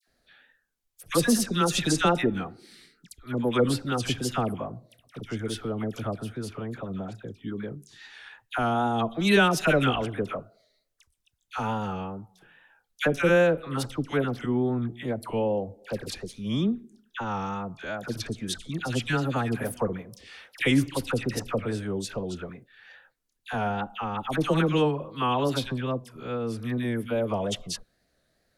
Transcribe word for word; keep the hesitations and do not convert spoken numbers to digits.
V prosinci sedmnáct set šedesát jedna, nebo v lednu sedmnáct set šedesát dva, protože Rusové dáme pořád ten schizofrenní kalendář v té době, uh, umírá carevna Alžběta. A Petr nastupuje na trůn jako Petr třetí a Petr třetí ruský a začíná zavádět reformy, které v podstatě destabilizují celou zemi. A, a aby toho nebylo málo, začne dělat uh, změny ve válečnictví.